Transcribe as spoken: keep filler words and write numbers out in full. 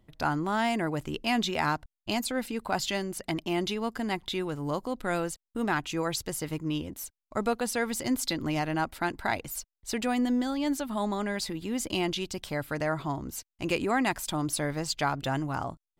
online or with the Angie app, answer a few questions, and Angie will connect you with local pros who match your specific needs. Or book a service instantly at an upfront price. So join the millions of homeowners who use Angie to care for their homes and get your next home service job done well.